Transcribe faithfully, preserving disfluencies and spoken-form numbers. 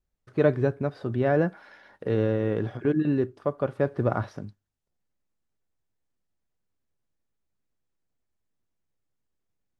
تفكيرك ذات نفسه بيعلى. آه، الحلول اللي بتفكر فيها بتبقى احسن.